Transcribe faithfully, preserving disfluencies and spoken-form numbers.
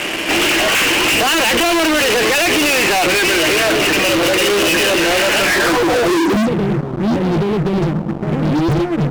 Sir ಅಡ್ಡ ಮಾಡಬೇಡಿ sir, ಕೆಳಗಿದ್ದೀವಿ sir.